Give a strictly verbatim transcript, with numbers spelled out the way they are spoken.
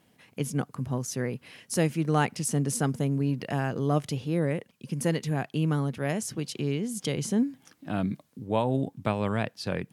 It's not compulsory. So if you'd like to send us something, we'd uh, love to hear it. You can send it to our email address, which is, Jason? Um, Wol Ballarat, so